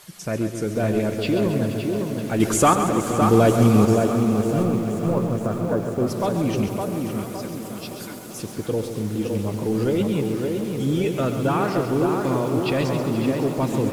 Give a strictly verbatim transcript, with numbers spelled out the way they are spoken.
Царица Дарья Арчиловна Александр был одним из, можно так сказать, сподвижников в Петровском ближнем окружении и даже был участником Великого посольства.